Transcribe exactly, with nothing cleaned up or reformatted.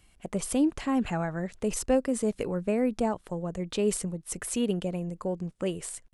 At the same time, however, they spoke as if it were very doubtful whether Jason would succeed in getting the Golden Fleece.